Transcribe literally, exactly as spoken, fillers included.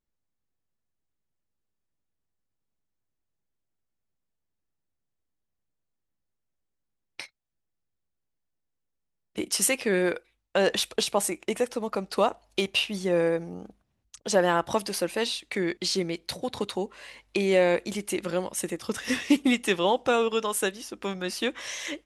Et tu sais que euh, je, je pensais exactement comme toi. Et puis, euh, j'avais un prof de solfège que j'aimais trop, trop, trop. Et euh, il était vraiment, c'était trop, très... il était vraiment pas heureux dans sa vie, ce pauvre monsieur.